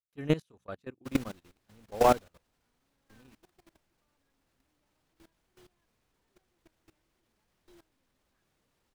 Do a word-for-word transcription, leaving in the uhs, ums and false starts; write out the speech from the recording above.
तिणें सोफाचेर उडी मारली आनी बोवाळ घालो.